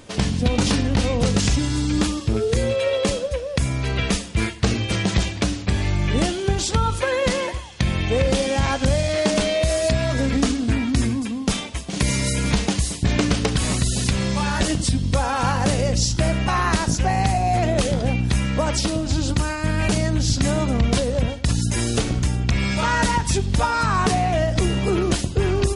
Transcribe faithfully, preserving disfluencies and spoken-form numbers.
Body, ooh, ooh.